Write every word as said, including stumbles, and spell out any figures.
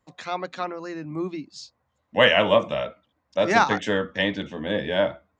Comic-Con related movies. Wait, I love that. That's yeah. a picture painted for me. Yeah.